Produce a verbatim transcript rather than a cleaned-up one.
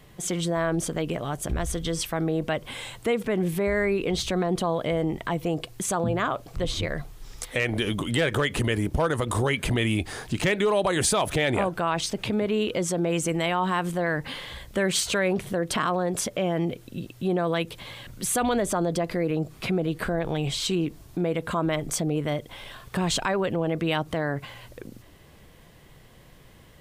message them, so they get lots of messages from me. But they've been very instrumental in, I think, selling out this year. And uh, you got a great committee, part of a great committee. You can't do it all by yourself, can you? Oh, gosh. The committee is amazing. They all have their their strength, their talent. And, you know, like someone that's on the decorating committee currently, she made a comment to me that, gosh, I wouldn't want to be out there